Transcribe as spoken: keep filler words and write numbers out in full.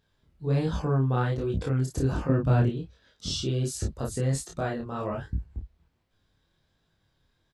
When her mind returns to her body, she is possessed by the Mara.